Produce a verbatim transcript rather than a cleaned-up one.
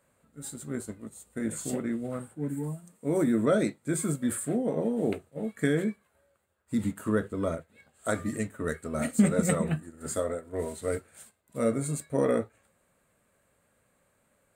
This is, wait a second, what's page forty-one? forty-one. Oh, you're right. This is before. Oh, okay. He'd be correct a lot. I'd be incorrect a lot. So that's how that's how that rolls, right? Uh, this is part of